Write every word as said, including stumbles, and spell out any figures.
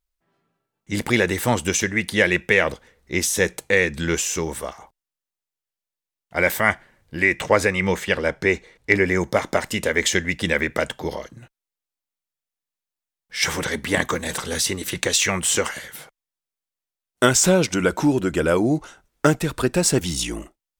Il prit la défense de celui qui allait perdre, et cette aide le sauva. À la fin, les trois animaux firent la paix, et le léopard partit avec celui qui n'avait pas de couronne. Je voudrais bien connaître la signification de ce rêve. Un sage de la cour de Galaao interpréta sa vision.